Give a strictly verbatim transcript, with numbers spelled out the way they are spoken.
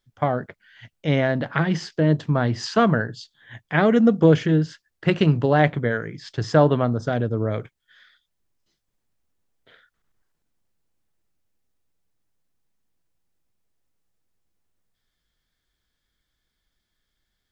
park, and I spent my summers out in the bushes picking blackberries to sell them on the side of the road.